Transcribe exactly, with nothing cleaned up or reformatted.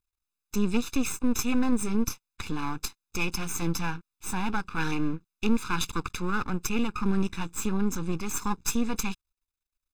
Die wichtigsten Themen sind Cloud, Data Center, Cybercrime, Infrastruktur und Telekommunikation sowie disruptive Technologien.